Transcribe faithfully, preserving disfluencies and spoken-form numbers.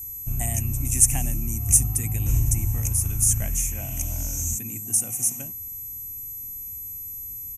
and you just kind of need to dig a little deeper, sort of scratch uh, beneath the surface a bit.